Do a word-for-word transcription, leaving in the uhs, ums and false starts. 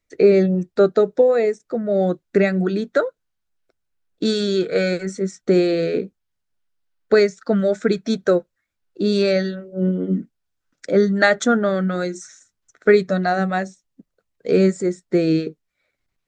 El totopo es como triangulito y es este, pues como fritito. Y el, el nacho no, no es frito, nada más es este,